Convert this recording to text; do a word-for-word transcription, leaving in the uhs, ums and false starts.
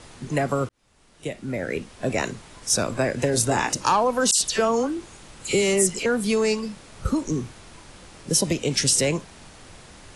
never get married again. So there, there's that. Oliver Stone is interviewing Putin. This will be interesting.